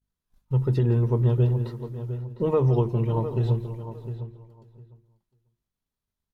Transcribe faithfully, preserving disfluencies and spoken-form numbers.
reprit-il d'une voix bienveillante, on va vous reconduire en prison.